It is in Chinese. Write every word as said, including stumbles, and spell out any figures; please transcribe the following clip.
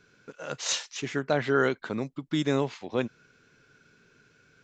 呃，其实但是可能不不一定能符合你